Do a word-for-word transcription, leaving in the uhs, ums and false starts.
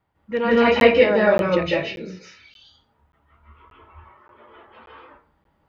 Then I, then I take it there are no objections.